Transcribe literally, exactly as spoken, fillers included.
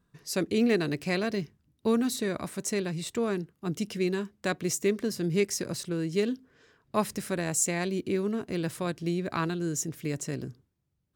som englænderne kalder det, undersøger og fortæller historien om de kvinder, der blev stemplet som hekse og slået ihjel, ofte for deres særlige evner eller for at leve anderledes end flertallet.